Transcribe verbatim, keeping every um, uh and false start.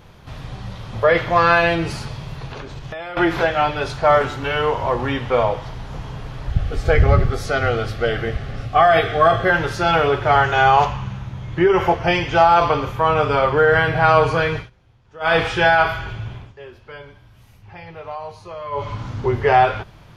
Brake lines, everything on this car is new or rebuilt. Let's take a look at the center of this baby. All right, we're up here in the center of the car now. Beautiful paint job on the front of the rear end housing. Drive shaft has been painted also. We've got